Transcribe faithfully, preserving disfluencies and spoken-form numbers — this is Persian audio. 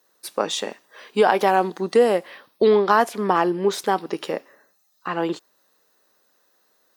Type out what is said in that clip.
باشه، یا اگرم بوده اونقدر ملموس نبوده که الان